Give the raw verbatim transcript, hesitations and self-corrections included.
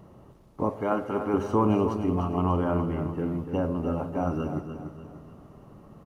Poche altre persone lo stimavano realmente all'interno della casa di